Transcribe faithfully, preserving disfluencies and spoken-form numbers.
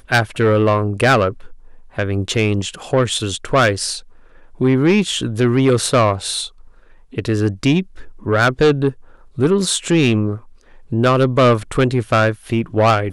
After a long gallop, having changed horses twice, we reach the Rio Sauce. It is a deep, rapid, little stream not above twenty-five feet wide.